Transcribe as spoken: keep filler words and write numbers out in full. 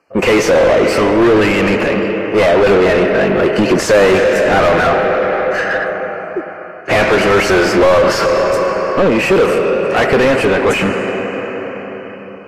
Okay, so like, so really anything. Yeah, literally anything. Like you could say, I don't know, Pampers versus Loves. Oh, you should have. I could answer that question.